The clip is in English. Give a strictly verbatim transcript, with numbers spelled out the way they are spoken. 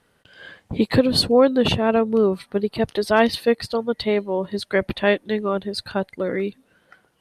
He could have sworn the shadow moved, but he kept his eyes fixed on the table, his grip tightening on his cutlery.